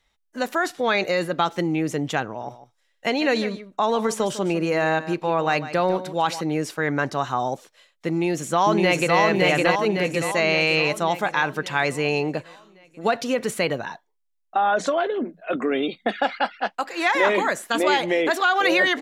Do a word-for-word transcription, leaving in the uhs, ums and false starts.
The first point is about the news in general. And, you know, you, you all over social media, people are like, don't watch the news for your mental health. The news is all negative. Is all negative. They have nothing good to say. It's all for advertising. What do you have to say to that? Uh, so I don't agree. Okay, yeah, yeah, of course. That's why. That's why I want to hear your